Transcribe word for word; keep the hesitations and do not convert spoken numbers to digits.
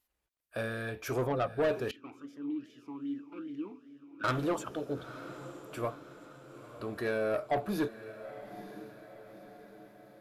Euh, tu revends la boîte, je sais pas, cinq cent mille, six cent mille, un million, un million sur ton compte, tu vois. Donc, euh, en plus de